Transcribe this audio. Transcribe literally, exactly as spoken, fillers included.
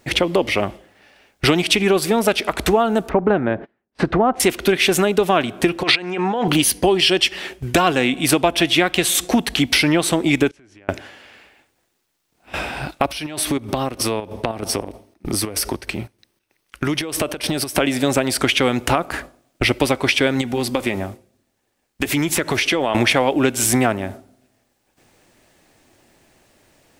chciał dobrze. Że oni chcieli rozwiązać aktualne problemy, sytuacje, w których się znajdowali, tylko że nie mogli spojrzeć dalej i zobaczyć, jakie skutki przyniosą ich decyzje. A przyniosły bardzo, bardzo złe skutki. Ludzie ostatecznie zostali związani z Kościołem tak, że poza Kościołem nie było zbawienia. Definicja Kościoła musiała ulec zmianie.